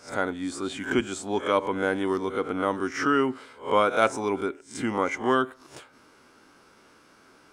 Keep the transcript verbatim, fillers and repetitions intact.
kind of useless. You could just look up a menu or look up a number true, but that's a little bit too much work.